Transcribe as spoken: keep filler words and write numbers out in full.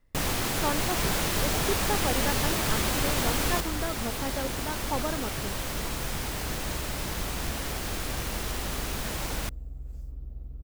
ଷଣ୍ଢକୁ ଉତ୍କ୍ଷିପ୍ତ କରିବା ପାଇଁ ଆଖିରେ ଲଙ୍କାଗୁଣ୍ଡ ଘଷାଯାଉଥିବା ଖବର ମଧ୍ୟ।